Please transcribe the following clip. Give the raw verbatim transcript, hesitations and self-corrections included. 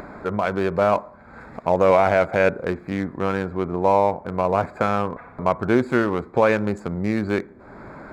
that might be about. Although I have had a few run-ins with the law in my lifetime. My producer was playing me some music